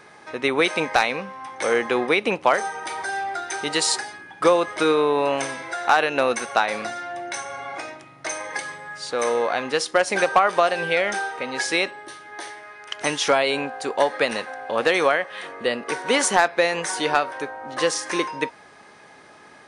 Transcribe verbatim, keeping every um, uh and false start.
the waiting time or the waiting part, you just go to, I don't know the time. So I'm just pressing the power button here. Can you see it? And trying to open it. Oh, there you are. Then if this happens, you have to just click the